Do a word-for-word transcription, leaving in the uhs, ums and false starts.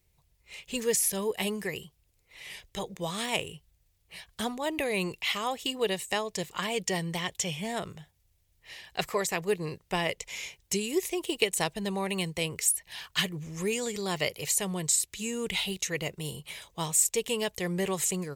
He was so angry. But why? I'm wondering how he would have felt if I had done that to him. Of course I wouldn't, but do you think he gets up in the morning and thinks, I'd really love it if someone spewed hatred at me while sticking up their middle finger